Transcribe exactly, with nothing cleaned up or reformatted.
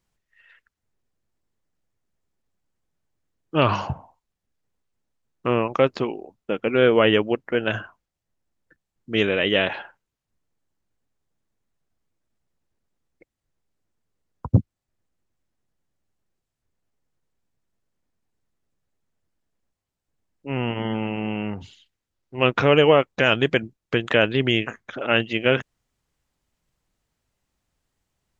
อ้าวเออก็ถูกแต่ก็ด้วยวัยวุฒิด้วยนะมีหลายๆอย่างอืมมันเขาเรียกว่าการที่เป็นเป็นการที่มีอันจริงก็